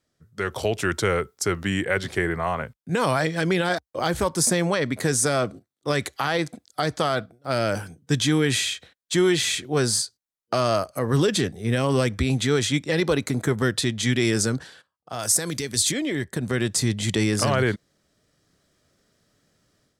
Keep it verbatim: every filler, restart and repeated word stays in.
their culture to to be educated on it. No, I, I mean, I, I felt the same way because uh, like I I thought uh, the Jewish Jewish was uh, a religion, you know, like being Jewish. You, anybody can convert to Judaism. Uh, Sammy Davis Junior converted to Judaism. Oh, I didn't.